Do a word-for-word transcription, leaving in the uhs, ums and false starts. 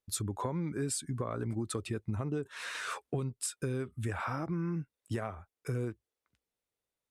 zu bekommen ist, überall im gut sortierten Handel. Und äh, wir haben, ja, äh,